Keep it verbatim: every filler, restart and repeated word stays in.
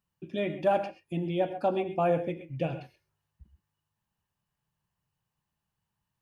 Play Dutt in the upcoming biopic Dutt.